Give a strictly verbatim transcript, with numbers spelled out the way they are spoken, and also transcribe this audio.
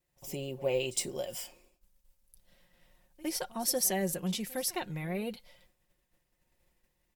healthy way to live. Lisa also says that when she first got married,